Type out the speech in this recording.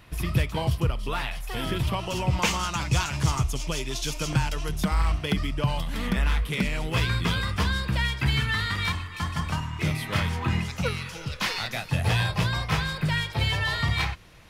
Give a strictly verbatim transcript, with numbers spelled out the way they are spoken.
See, take off with a blast. There's trouble on my mind, I gotta contemplate. It's just a matter of time, baby doll, and I can't wait. That's right. I got to have it.